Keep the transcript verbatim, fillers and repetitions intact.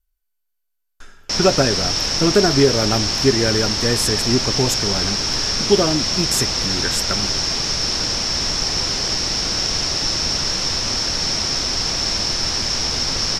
Hyvää päivää. Täällä on tänään vieraana kirjailija ja esseisti Jukka Koskelainen. Puhutaan itsekkyydestä.